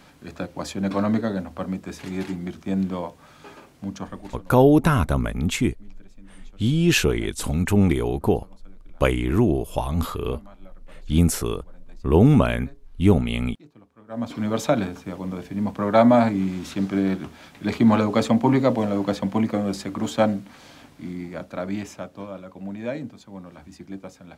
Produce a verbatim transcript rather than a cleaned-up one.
esta ecuación económica que nos permite seguir invirtiendo muchos recursos。高大的门阙，沂水从中流过，北入黄河，因此龙门又名。Programas universales, decía, cuando definimos programas y siempre elegimos la educación pública, pues en la educación pública donde se cruzan y atraviesa toda la comunidad y entonces bueno las bicicletas en las